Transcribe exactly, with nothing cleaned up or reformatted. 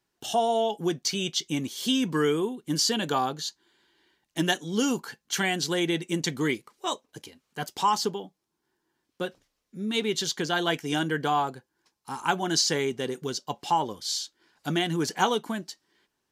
Paul would teach in Hebrew in synagogues and that Luke translated into Greek. Well, again, that's possible, but maybe it's just because I like the underdog. I want to say that it was Apollos, a man who was eloquent,